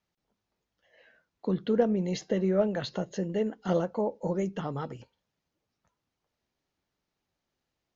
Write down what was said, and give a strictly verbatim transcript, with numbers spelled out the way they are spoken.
Kultura ministerioan gastatzen den halako hogeita hamabi.